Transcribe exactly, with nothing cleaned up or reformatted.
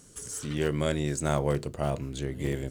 Your money is not worth the problems you're giving.